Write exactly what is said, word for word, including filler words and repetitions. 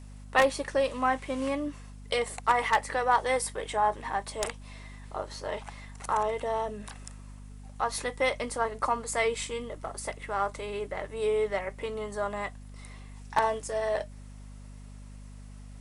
Basically, in my opinion, if I had to go about this, which I haven't had to, obviously, I'd um, I'd slip it into like a conversation about sexuality, their view, their opinions on it, and uh,